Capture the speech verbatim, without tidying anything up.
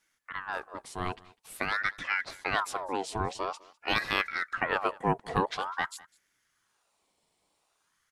Website, find the kids' facts and resources, and have your private group coaching.